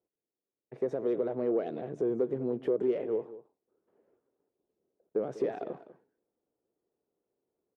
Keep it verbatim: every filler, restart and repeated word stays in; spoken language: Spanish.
Es que esa película es muy buena. Siento que es mucho riesgo. Demasiado.